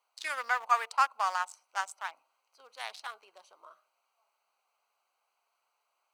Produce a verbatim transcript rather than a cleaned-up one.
Do you remember what we talked about last last time? 住在上帝的什么？